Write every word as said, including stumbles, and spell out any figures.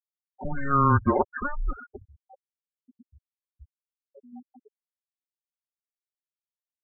Weird doctrine.